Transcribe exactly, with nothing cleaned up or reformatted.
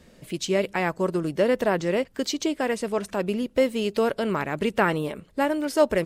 beneficiari ai acordului de retragere, cât și cei care se vor stabili pe viitor în Marea Britanie. La rândul său,